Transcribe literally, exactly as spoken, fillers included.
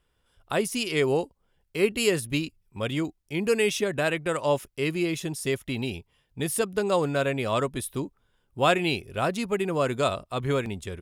ICAO, ATSB మరియు Indonesia director of aviation సేఫ్టీని నిశ్శబ్దంగా ఉన్నారని ఆరోపిస్తూ వారిని రాజీపడిన వారుగా అభివర్ణించారు.